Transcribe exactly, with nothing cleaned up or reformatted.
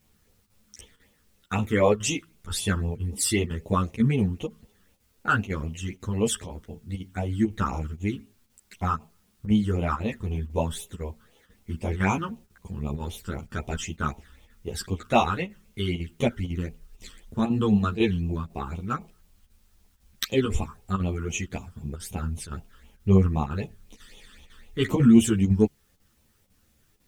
Anche oggi passiamo insieme qualche minuto, anche oggi con lo scopo di aiutarvi a migliorare con il vostro italiano, con la vostra capacità di ascoltare e capire quando un madrelingua parla e lo fa a una velocità abbastanza normale e con l'uso di un vocabolario